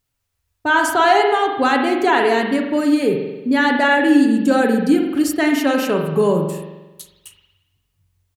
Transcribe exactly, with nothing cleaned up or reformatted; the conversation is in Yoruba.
Pásítọ̀ Enoch Adéjàre Adébóyè ni adarí ìjọ Redeemed Christian Church of God.